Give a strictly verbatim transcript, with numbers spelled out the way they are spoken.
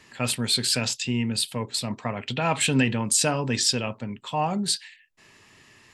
Customer success team is focused on product adoption. They don't sell, they sit up in COGS.